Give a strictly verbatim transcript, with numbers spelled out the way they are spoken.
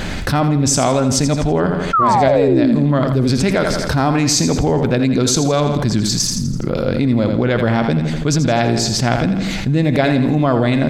Comedy Masala in Singapore. Right. There's a guy in that Umar. There was a Takeout Comedy in Singapore, but that didn't go so well because it was just, uh, anyway, whatever happened. It wasn't bad, it just happened. And then a guy named Umar Reina